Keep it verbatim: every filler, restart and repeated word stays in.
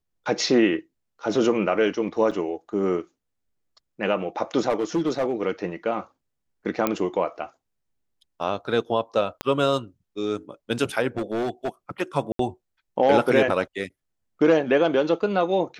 같이 가서 좀 나를 좀 도와줘. 그 내가 뭐 밥도 사고 술도 사고 그럴 테니까 그렇게 하면 좋을 것 같다. 아, 그래, 고맙다. 그러면 그 면접 잘 보고 꼭 합격하고 어, 연락하길 그래. 바랄게. 그래. 내가 면접 끝나고